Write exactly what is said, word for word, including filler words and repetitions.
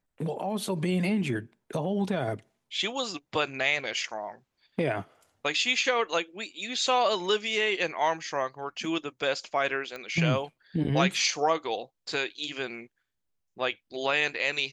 Well, also being injured the whole time. She was banana strong. Yeah. Like she showed like we you saw Olivier and Armstrong, who are two of the best fighters in the show, Mm-hmm. like struggle to even like land any